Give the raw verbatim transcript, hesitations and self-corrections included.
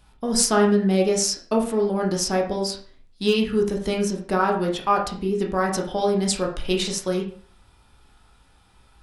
O Simon Magus, O forlorn disciples, ye who the things of God which ought to be the brides of holiness rapaciously